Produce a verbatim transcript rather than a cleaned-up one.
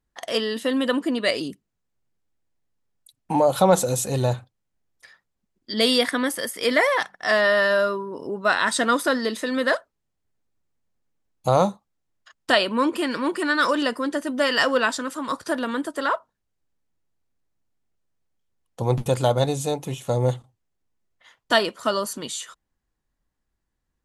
الفيلم ده ممكن يبقى ايه؟ ما خمس أسئلة. ليا خمس اسئله. آه وبقى عشان اوصل للفيلم ده. ها. طيب ممكن ممكن انا اقول لك وانت تبدا الاول عشان افهم اكتر لما انت تلعب. طب انت هتلعبها لي ازاي؟ انت مش فاهمها. طيب خلاص ماشي.